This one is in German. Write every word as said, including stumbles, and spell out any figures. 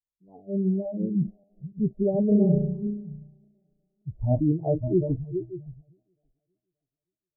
Nein, nein, die Flammen. Ich habe ihn auch gesehen.